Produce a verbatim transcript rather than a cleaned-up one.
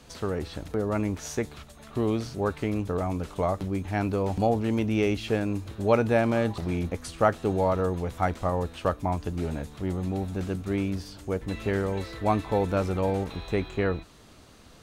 restoration. We're running six crews working around the clock. We handle mold remediation, water damage. We extract the water with high-powered truck-mounted unit. We remove the debris, wet materials. One call does it all. We take care of